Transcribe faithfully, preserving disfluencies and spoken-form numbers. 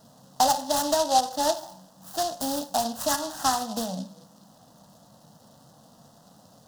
Alexander Walters, Sun Yee and Chiang Hai Ding.